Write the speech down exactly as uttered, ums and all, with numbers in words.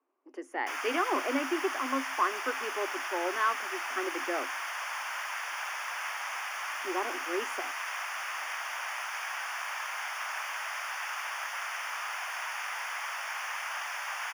to say. They don't. And I think it's almost fun for people to troll now because it's kind of a joke. You gotta embrace it.